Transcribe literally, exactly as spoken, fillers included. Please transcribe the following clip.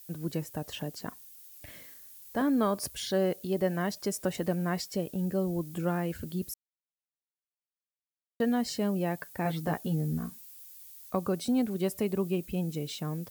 dwudziesta trzecia. Ta noc przy jedenaście sto siedemnaście Inglewood Drive, Gibson, zaczyna się jak każda inna. O godzinie dwudziestej drugiej pięćdziesiąt